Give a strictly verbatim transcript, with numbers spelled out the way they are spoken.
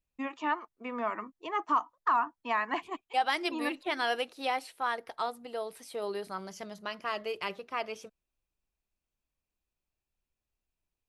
Büyürken bilmiyorum. Yine tatlı da yani. Ya bence Yine büyürken aradaki yaş farkı az bile olsa şey oluyorsun, anlaşamıyorsun. Ben kardeş, erkek kardeşim